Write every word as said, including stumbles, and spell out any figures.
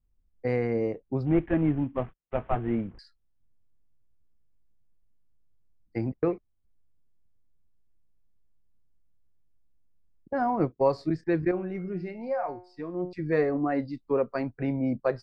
é, os mecanismos para fazer isso. Entendeu? Não, eu posso escrever um livro genial. Se eu não tiver uma editora para imprimir, para